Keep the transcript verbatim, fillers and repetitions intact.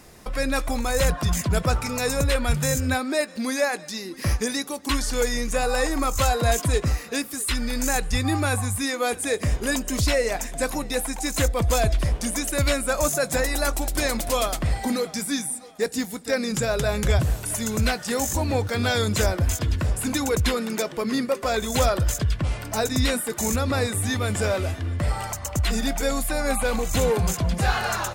Pena kumayati na pakinga yole manzen na met muyadi iliko crucial inzala ima palate ifisini nadi ni maziziva te lentushea takudia sichite papati tizisevenza osa jaila kupempa kuno disease yativutani njalanga si unadie ukomoka nayo njala sindiwe doni ngapa mimba paliwala aliyense kuna maiziva njala ilipe usevenza mupoma njala.